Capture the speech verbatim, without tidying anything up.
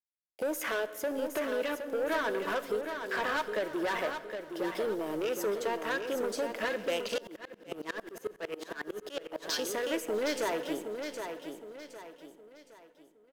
इस हादसे ने तो मेरा पूरा अनुभव ही खराब कर दिया है, क्योंकि मैंने सोचा था कि मुझे घर बैठे बिना किसी परेशानी के अच्छी सर्विस मिल जाएगी।